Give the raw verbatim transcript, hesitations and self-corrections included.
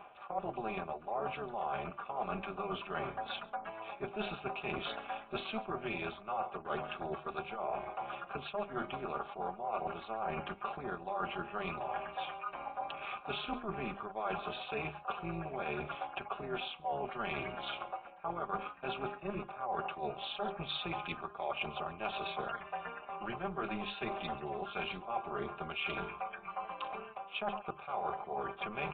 probably in a larger line common to those drains. If this is the case, the Super V is not the right tool for the job. Consult your dealer for a model designed to clear larger drain lines. The Super V provides a safe, clean way to clear small drains. However, as with any power tool, certain safety precautions are necessary. Remember these safety rules as you operate the machine. Check the power cord to make